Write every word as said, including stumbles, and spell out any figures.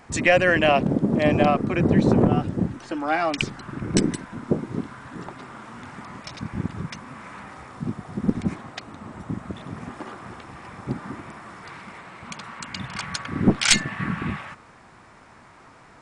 together and uh, and uh, put it through some uh, some rounds.